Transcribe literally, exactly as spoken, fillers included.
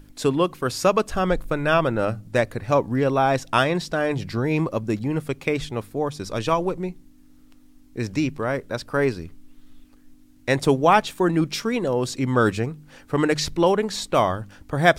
to look for subatomic phenomena that could help realize Einstein's dream of the unification of forces. Are y'all with me? It's deep, right? That's crazy. And to watch for neutrinos emerging from an exploding star, perhaps